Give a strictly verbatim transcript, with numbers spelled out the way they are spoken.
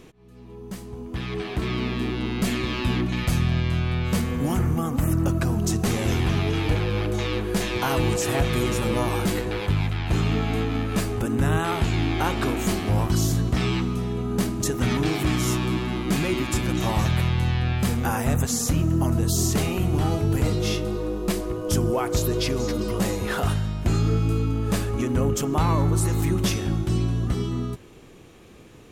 One month ago today, I was happy as a lark, but now I go for walks, to the movies, maybe to the park. I have a seat on the same old bench to watch the children play. Huh. You know tomorrow is the future.